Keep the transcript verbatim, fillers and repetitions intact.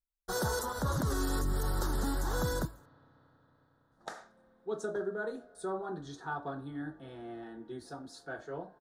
What's up everybody? So I wanted to just hop on here and do something special.